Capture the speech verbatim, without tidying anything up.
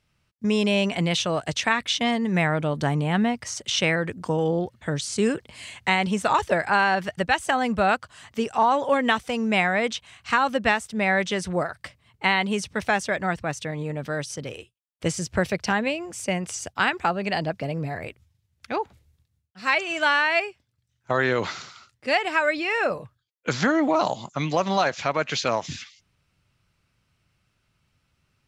meaning initial attraction, marital dynamics, shared goal pursuit. And he's the author of the best-selling book, The All or Nothing Marriage, How the Best Marriages Work. And he's a professor at Northwestern University. This is perfect timing since I'm probably going to end up getting married. Oh. Hi, Eli. How are you? Good. How are you? Very well. I'm loving life. How about yourself?